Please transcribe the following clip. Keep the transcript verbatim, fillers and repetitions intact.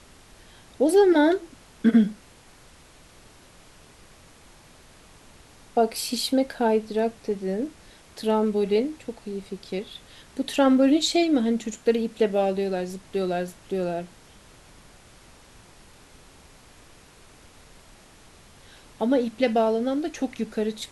O zaman bak, şişme kaydırak dedin. Trambolin çok iyi fikir. Bu trambolin şey mi? Hani çocukları iple bağlıyorlar, zıplıyorlar, zıplıyorlar. Ama iple bağlanan da çok yukarı